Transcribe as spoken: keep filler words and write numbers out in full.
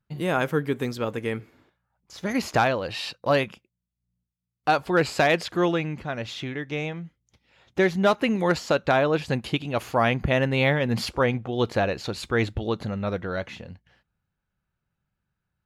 Yeah, I've heard good things about the game. It's very stylish. Like, uh, for a side-scrolling kind of shooter game, there's nothing more stylish than kicking a frying pan in the air and then spraying bullets at it so it sprays bullets in another direction.